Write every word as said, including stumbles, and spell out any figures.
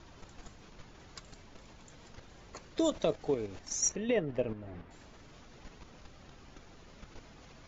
Кто такой Слендермен?